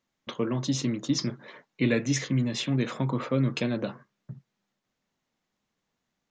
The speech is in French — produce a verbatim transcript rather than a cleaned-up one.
contre l'antisémitisme et la discrimination des francophones au Canada.